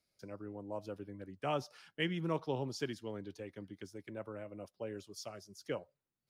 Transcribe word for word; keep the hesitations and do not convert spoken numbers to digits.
and everyone loves everything that he does. Maybe even Oklahoma City's willing to take him because they can never have enough players with size and skill.